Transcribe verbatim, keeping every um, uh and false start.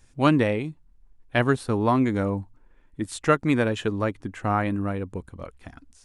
One day, ever so long ago, it struck me that I should like to try and write a book about cats.